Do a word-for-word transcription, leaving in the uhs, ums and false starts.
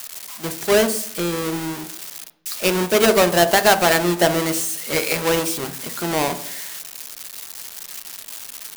Después, eh, el Imperio Contraataca para mí también es, es buenísimo. Es como